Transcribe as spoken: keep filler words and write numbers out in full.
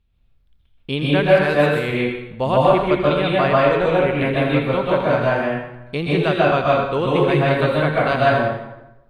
ਈਂਧਣ cell ਤੇ ਬਹੁਤ ਹੀ ਪਤਲੀਆਂ ਬਾਇਪੋਲਰ ਰੇਟੀਆਂ ਦੀ ਵਰਤੋਂ ਕਰਦਾ ਹੈ, ਇੰਜ ਲਗਭਗ ਦੋ ਤਿਹਾਈ ਨਜ਼ਰ ਘਟਦਾ ਹੈ।